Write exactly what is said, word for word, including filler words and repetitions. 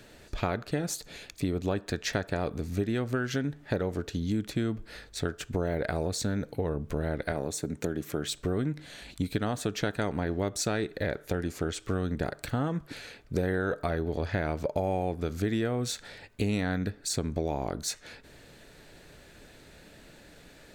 podcast. If you would like to check out the video version, head over to YouTube, search Brad Allison or Brad Allison thirty-first Brewing. You can also check out my website at thirty-first brewing dot com. There I will have all the videos and some blogs.